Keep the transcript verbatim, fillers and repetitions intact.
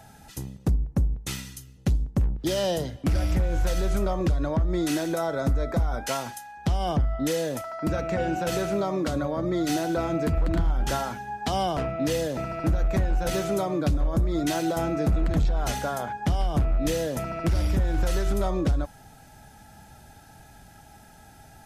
Yeah, ngizakhensa lesingamngane wamina la randzekaka. Ah, yeah, ngizakhensa lesingamngane wamina la ndzipfunaka. Ah, yeah, ngizakhensa lesingamngane wamina la ndzitsundzuxaka. Ah, yeah, ngizakhensa lesingamngane